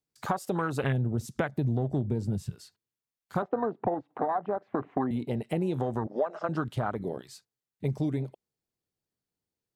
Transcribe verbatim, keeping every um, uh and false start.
customers and respected local businesses. Customers post projects for free in any of over one hundred categories, including